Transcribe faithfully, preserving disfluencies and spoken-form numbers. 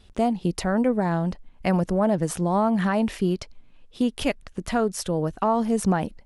Then he turned around, and with one of his long hind feet, he kicked the toadstool with all his might.